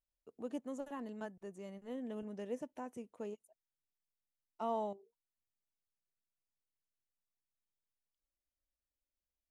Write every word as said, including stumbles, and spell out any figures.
وجهة نظري عن المادة دي، يعني إن لو المدرسة بتاعتي كويسة. اه.